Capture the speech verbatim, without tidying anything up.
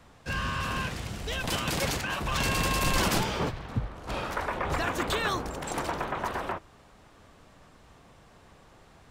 That's a kill!